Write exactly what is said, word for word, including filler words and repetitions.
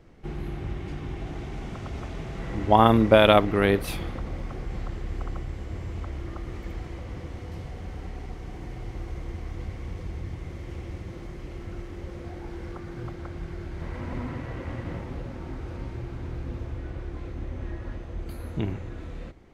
One bad upgrade. Hmm.